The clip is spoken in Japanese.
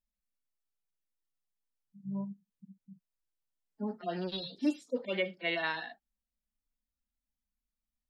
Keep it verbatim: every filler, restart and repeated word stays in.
なんかね、テストとかでしたら